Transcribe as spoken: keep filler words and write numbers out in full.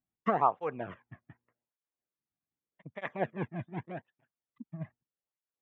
太好混了。